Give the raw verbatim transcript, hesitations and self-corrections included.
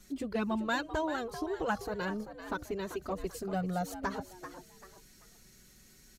juga memantau langsung pelaksanaan vaksinasi covid sembilan belas tahap